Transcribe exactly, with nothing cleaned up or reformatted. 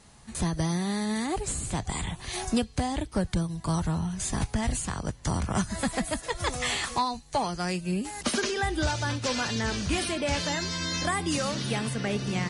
Sabar, sabar. Nyebar godhong kara, sabar sawetara. Apa to iki? sembilan puluh delapan koma enam G C D F M, radio yang sebaiknya.